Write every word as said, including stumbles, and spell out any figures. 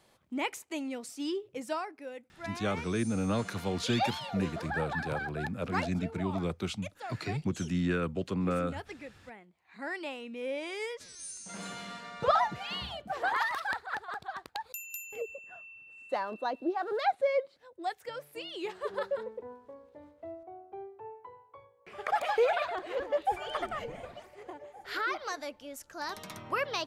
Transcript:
Next thing you'll see is our good friend. duizend jaar geleden en in elk geval zeker negentigduizend jaar geleden. Ergens in die periode daartussen okay. moeten die uh, botten... Uh... Another good friend. Her name is... Bo Peep! Sounds like we have a message. Let's go see. Hi, Mother Goose Club. We're making